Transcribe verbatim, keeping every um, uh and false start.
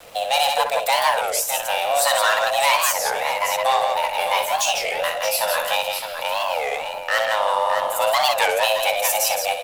I veri e propri terrorist usano armi diverse, dalle bombe dai fucili, ma insomma che hanno fondamentalmente gli stessi obiettivi.